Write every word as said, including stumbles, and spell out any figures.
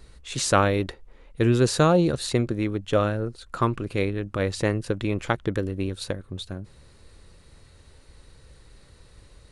She sighed. It was a sigh of sympathy with Giles, complicated by a sense of the intractability of circumstance.